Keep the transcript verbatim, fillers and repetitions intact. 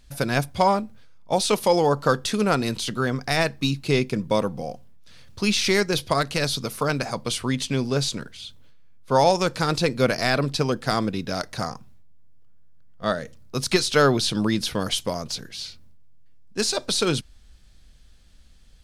F and F Pod. Also follow our cartoon on Instagram at Beefcake and Butterball. Please share this podcast with a friend to help us reach new listeners. For all the content, go to adam tiller comedy dot com. All right, let's get started with some reads from our sponsors. This episode is